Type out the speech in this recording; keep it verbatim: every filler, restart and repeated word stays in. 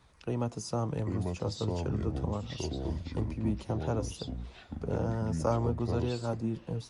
قیمت سهم امروز چهارصد و چهل و دو تومان هست. ان پی وی کمتر است. سرمایه گذاری قدیر